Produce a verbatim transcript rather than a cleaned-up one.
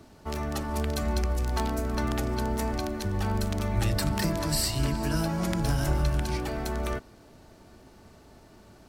Mais tout est possible à mon âge.